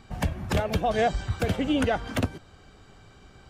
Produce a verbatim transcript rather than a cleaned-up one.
加入炮台，再推进一点。